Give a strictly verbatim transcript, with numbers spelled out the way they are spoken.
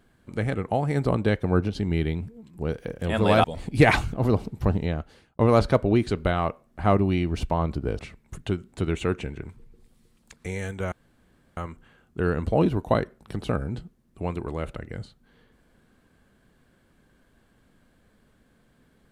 They had an all-hands-on-deck emergency meeting. With, and over the last, yeah, over the yeah over the last couple of weeks about how do we respond to this, to, to their search engine. And uh, um, their employees were quite concerned, the ones that were left, I guess.